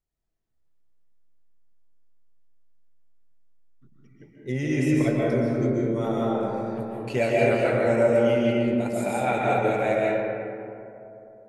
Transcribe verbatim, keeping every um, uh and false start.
Isso, vale tudo. Uma, o que a galera ali no passado, agora é